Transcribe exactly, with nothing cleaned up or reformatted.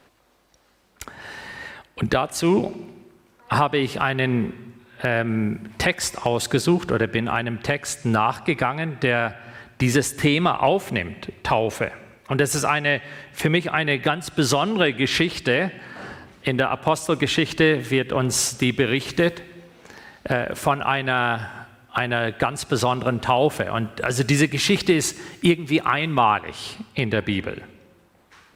Und dazu habe ich einen ähm, Text ausgesucht oder bin einem Text nachgegangen, der dieses Thema aufnimmt, Taufe. Und das ist eine, für mich eine ganz besondere Geschichte. In der Apostelgeschichte wird uns die berichtet äh, von einer, einer ganz besonderen Taufe. Und also diese Geschichte ist irgendwie einmalig in der Bibel.